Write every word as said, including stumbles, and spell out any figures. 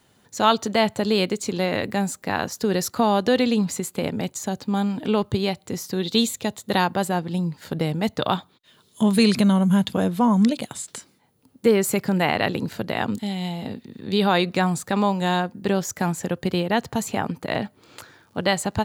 Så allt detta leder till ganska stora skador i lymfsystemet så att man löper jättestor risk att drabbas av lymfodemet då. Och vilken av de här två är vanligast? Det är sekundära lymfödem. Eh, vi har ju ganska många bröstcanceropererade patienter. Och dessa